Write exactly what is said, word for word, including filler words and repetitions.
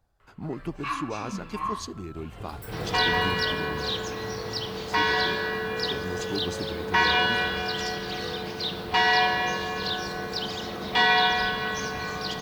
molto persuasa che fosse vero il fatto che per lo scopo segreto della vita.